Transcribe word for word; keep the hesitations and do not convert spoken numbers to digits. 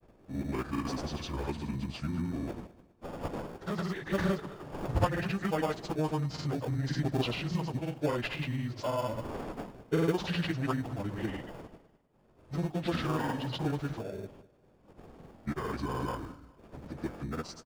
Like this is your husband's funeral. Because, why did you feel like the orphans and open these people? She doesn't look like she's, uh, it looks like she's really motivated. You look like she's going through all. Yeah, exactly. The next